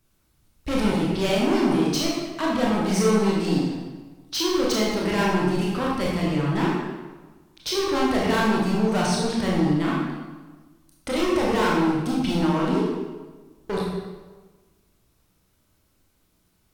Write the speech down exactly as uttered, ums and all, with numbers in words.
Per il ripieno invece abbiamo bisogno di cinquecento grammi di ricotta italiana, cinquanta grammi di uva sultanina, trenta grammi di pinoli,